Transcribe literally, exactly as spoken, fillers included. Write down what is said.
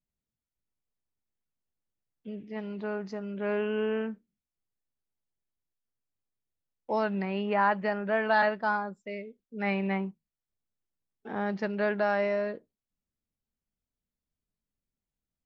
General general. और नहीं यार, जनरल डायर कहाँ से। नहीं नहीं। General Dyer.